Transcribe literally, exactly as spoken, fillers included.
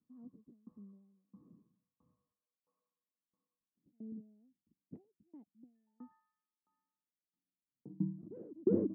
How to return to normal. Teddy bear. Pet bear.